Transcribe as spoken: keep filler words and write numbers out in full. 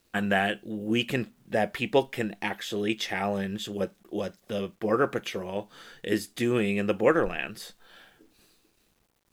and that we can that people can actually challenge what what the Border Patrol is doing in the borderlands.